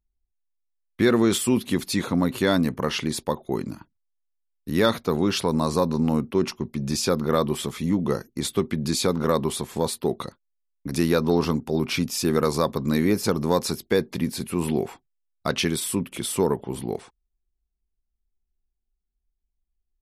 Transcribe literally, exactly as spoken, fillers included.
Первые сутки в Тихом океане прошли спокойно. Яхта вышла на заданную точку пятьдесят градусов юга и сто пятьдесят градусов востока, где я должен получить северо-западный ветер двадцать пять-тридцать узлов, а через сутки сорок узлов.